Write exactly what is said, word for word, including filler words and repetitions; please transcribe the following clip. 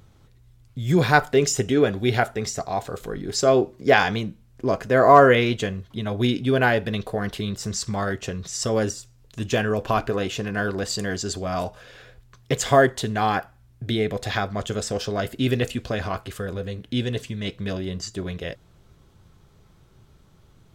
you have things to do and we have things to offer for you. So yeah, I mean, look, they're our age, and you know, we, you and I have been in quarantine since March, and so has the general population and our listeners as well. It's hard to not be able to have much of a social life, even if you play hockey for a living, even if you make millions doing it.